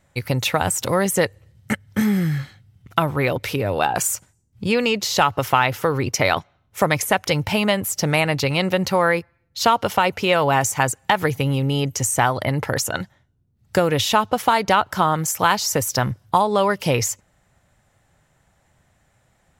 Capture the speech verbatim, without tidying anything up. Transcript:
you can trust, or is it a real P O S? You need Shopify for retail. From accepting payments to managing inventory, Shopify P O S has everything you need to sell in person. Go to shopify.com slash system, all lowercase.